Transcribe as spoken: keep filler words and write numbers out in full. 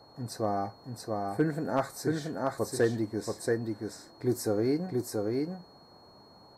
Und zwar, und zwar fünfundachtzig prozentiges Glycerin, Glycerin